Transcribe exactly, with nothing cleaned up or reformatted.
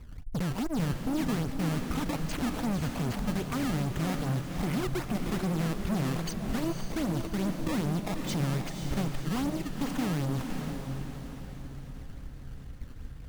The annual Overall Public Conferences for the annual level to help us consider your plans, please choose the following options. Press one to sign.